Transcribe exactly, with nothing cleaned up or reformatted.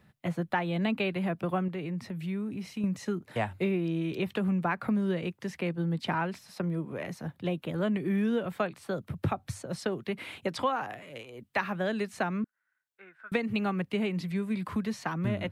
Altså, Diana gav det her berømte interview i sin tid, ja. øh, efter hun var kommet ud af ægteskabet med Charles, som jo altså lagde gaderne øde, og folk sad på pubs og så det. Jeg tror, der har været lidt samme forventning om, at det her interview ville kunne det samme, mm. at